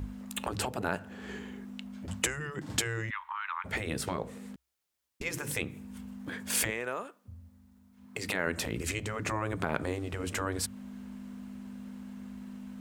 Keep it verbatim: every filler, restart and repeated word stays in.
On top of that, do do your own I P as well. Here's the thing. Fan art is guaranteed. If you do a drawing of Batman, you do a drawing of